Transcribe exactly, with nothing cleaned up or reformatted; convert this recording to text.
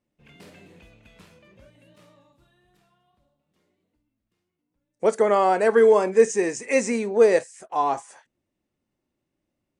What's going on, everyone? This is Izzy with Off